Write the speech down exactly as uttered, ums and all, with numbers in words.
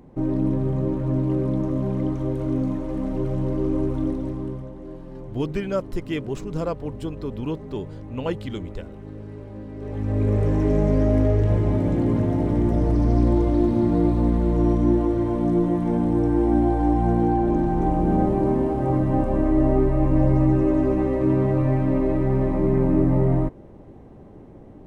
বদ্রীনাথ থেকে বসুধারা পর্যন্ত দূরত্ব নয় কিলোমিটার।